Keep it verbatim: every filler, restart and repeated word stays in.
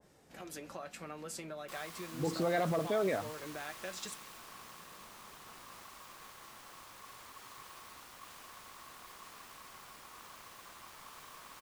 comes in clutch when I'm listening to like iTunes. Books वगैरह पढ़ते हो क्या? Forward and back. That's just.